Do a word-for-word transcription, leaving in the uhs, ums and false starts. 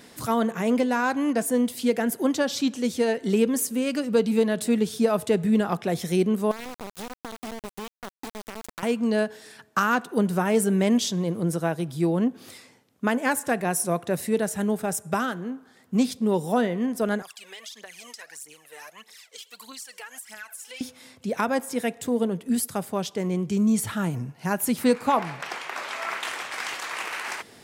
Frauen eingeladen. Das sind vier ganz unterschiedliche Lebenswege, über die wir natürlich hier auf der Bühne auch gleich reden wollen. Eigene Art und Weise Menschen in unserer Region. Mein erster Gast sorgt dafür, dass Hannovers Bahnen nicht nur rollen, sondern auch die Menschen dahinter gesehen werden. Ich begrüße ganz herzlich die Arbeitsdirektorin und Östra-Vorständin Denise Hein. Herzlich willkommen.